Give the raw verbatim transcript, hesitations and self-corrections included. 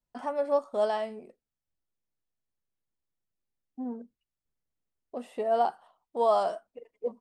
他们说荷兰语。嗯，我学了，我